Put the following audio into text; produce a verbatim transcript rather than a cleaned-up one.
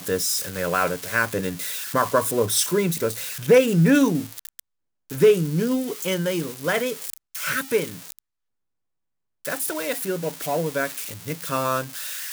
this, and they allowed it to happen. And Mark Ruffalo screams, he goes, they knew, they knew, and they let it happen. That's the way I feel about Paul Levesque and Nick Khan